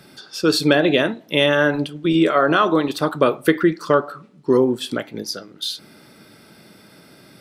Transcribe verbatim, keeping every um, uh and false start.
So this is Matt again, and we are now going to talk about Vickrey-Clark-Groves mechanisms.